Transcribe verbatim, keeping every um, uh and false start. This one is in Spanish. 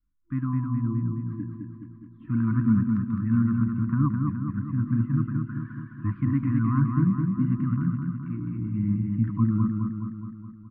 Pero, pero, pero, yo la verdad que me, todavía no lo he practicado, porque lo sigo diciendo, pero la gente que lo hace dice que, que, que, que, que, que, que, que, que, que